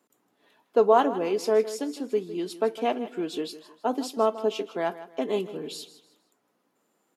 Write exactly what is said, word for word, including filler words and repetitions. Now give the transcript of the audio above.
The waterways are extensively used by cabin cruisers, other small pleasure craft, and anglers.